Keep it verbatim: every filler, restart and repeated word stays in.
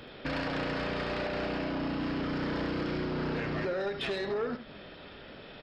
Third chamber.